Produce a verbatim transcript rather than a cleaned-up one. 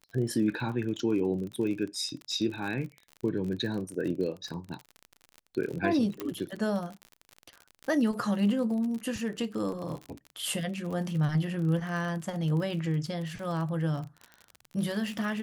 类似于咖啡和桌游，我们做一个棋棋牌，或者我们这样子的一个想法。对，我们还是那你不觉得？那你有考虑这个工，就是这个选址问题吗？就是比如他在哪个位置建设啊，或者你觉得是他是